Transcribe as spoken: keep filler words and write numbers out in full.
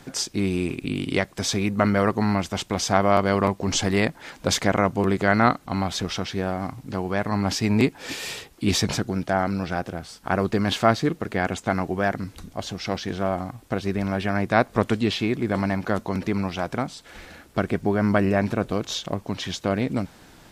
I, i acte seguit vam veure com es desplaçava a veure el conseller d'Esquerra Republicana amb el seu soci de, de govern, amb la Cindy, i sense comptar amb nosaltres. Ara ho té més fàcil perquè ara estan a govern els seus socis a president de la Generalitat, però tot i així li demanem que compti amb nosaltres perquè puguem vetllar entre tots el consistori. Doncs